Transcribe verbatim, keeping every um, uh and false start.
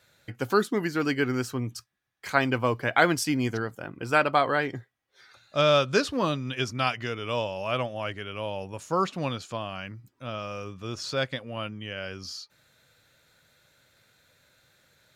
Like, the first movie's really good, and this one's kind of okay. I haven't seen either of them. Is that about right? Uh, this one is not good at all. I don't like it at all. The first one is fine. Uh, the second one, yeah, is